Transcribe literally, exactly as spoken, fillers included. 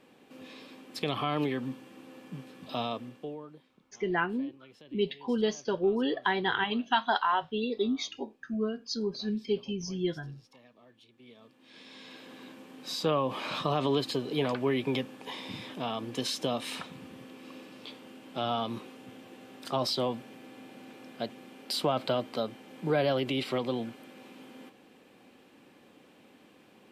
It's going to harm your uh, board. Es gelang, mit Cholesterol eine einfache A B-Ringstruktur zu synthetisieren. So I'll have a list of, you know, where you can get um, this stuff. Um, also, I swapped out the red L E D for a little